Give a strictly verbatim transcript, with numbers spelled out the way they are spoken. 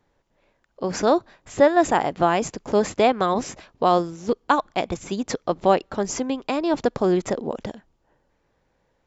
also sailors are advised to close their mouths while look out at sea to avoid consuming any of the polluted water